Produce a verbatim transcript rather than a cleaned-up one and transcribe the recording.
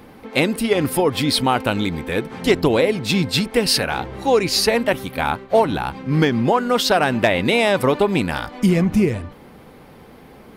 εμ τι εν φορ τζι Smart Unlimited και το ελ τζι τζι τέσσερα, χωρίς σεντ αρχικά, όλα με μόνο σαράντα εννέα ευρώ το μήνα. Η εμ τι εν.